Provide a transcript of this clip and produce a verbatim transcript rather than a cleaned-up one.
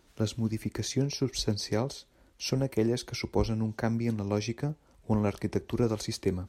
Les modificacions substancials són aquelles que suposen un canvi en la lògica o en l'arquitectura del sistema.